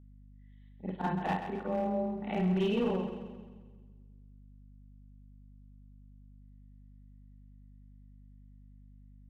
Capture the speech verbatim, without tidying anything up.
El Fantástico en vivo.